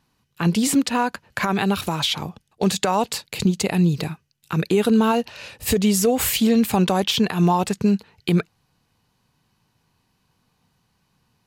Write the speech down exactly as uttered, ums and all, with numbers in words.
An diesem Tag kam er nach Warschau und dort kniete er nieder. Am Ehrenmal für die so vielen von Deutschen Ermordeten im